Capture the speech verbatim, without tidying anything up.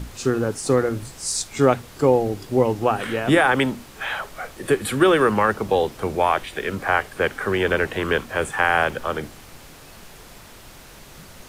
sort of that sort of struck gold worldwide. Yeah. Yeah, I mean, it's really remarkable to watch the impact that Korean entertainment has had on a